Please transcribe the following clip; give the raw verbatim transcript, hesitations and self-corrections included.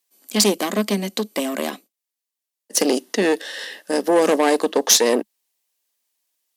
Ja siitä on rakennettu teoria. Se liittyy vuorovaikutukseen.